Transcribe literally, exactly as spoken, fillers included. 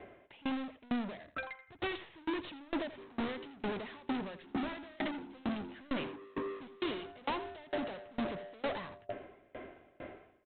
payments anywhere. But there's so much more that Square can do to help you work smarter and save you time. You see, it all starts with our Point of Sale app.